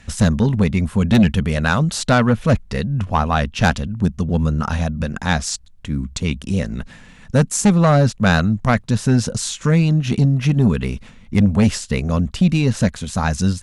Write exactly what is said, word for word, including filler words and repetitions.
assembled waiting for dinner to be announced, I reflected, while I chatted with the woman I had been asked to take in, that civilized man practices a strange ingenuity in wasting on tedious exercises